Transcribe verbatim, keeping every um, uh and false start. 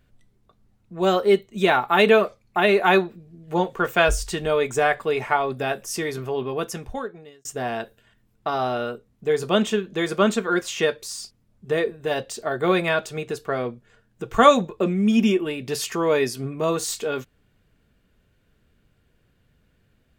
Well, it yeah, I don't I I won't profess to know exactly how that series unfolded, but what's important is that uh, there's a bunch of there's a bunch of Earth ships that that are going out to meet this probe. The probe immediately destroys most of